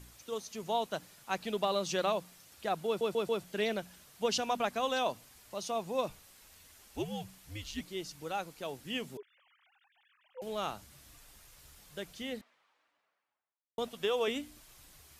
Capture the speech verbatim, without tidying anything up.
trouxe de volta aqui no Balanço Geral, que a boa foi, foi, foi, treina. Vou chamar pra cá o Léo, por favor. Vamos medir aqui esse buraco que é ao vivo. Vamos lá. Daqui. Quanto deu aí?